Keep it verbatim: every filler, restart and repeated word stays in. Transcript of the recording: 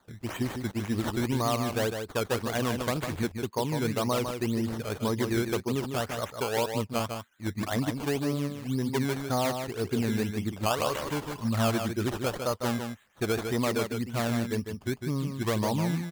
Geschichte, die Sie beschrieben haben, seit zweitausendeinundzwanzig mitbekommen. Denn damals bin ich als neu gewählter Bundestagsabgeordneter eingezogen in den Bundestag, bin in den Digitalausschuss und habe die Berichterstattung für das Thema der digitalen Identitäten übernommen.